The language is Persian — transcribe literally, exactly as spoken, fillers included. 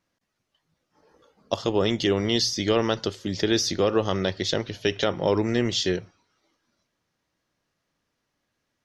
آخه با این گرونی سیگار من تا فیلتر سیگار رو هم نکشم که فکرم آروم نمیشه.